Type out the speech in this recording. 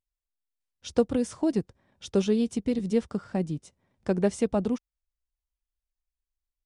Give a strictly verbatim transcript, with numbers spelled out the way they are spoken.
Что происходит? Что же ей теперь в девках ходить, когда все подружки